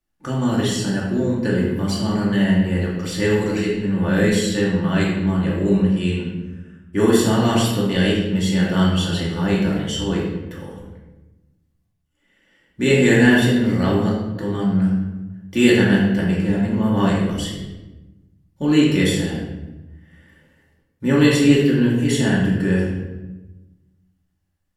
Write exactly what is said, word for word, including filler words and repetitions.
Kamarissani ja kuuntelin Vasaranääniä, jotka seurasit minua öisseen maailmaan ja unhiin, joissa alastomia ihmisiä tanssasi haitarin soittoon. Mie heräsin rauhattoman, tietämättä mikä minua vaivasi. Oli kesä. Mie olin siirtynyt isän tykö